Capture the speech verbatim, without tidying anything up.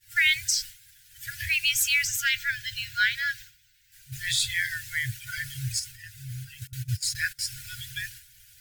Print from previous years aside from the new lineup? This year we've tried to extend the length of the sets a little bit.